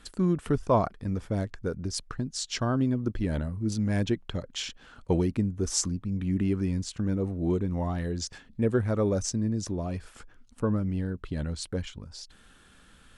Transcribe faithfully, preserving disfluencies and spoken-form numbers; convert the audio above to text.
food for thought in the fact that this Prince Charming of the piano, whose magic touch awakened the sleeping beauty of the instrument of wood and wires, never had a lesson in his life from a mere piano specialist.